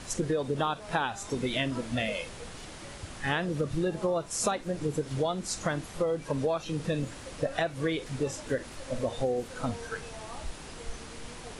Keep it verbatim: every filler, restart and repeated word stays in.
The bill did not pass till the end of May. And the political excitement was at once transferred from Washington to every district of the whole country.